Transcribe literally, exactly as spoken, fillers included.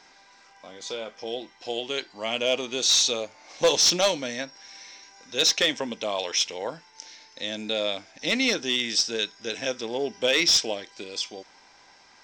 Like I said, I pulled, pulled it right out of this uh, little snowman. This came from a dollar store. And uh, any of these that, that have the little base like this will